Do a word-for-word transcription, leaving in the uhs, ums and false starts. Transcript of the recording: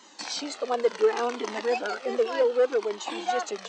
She's the one that drowned in the river, in the Eel River when she was just a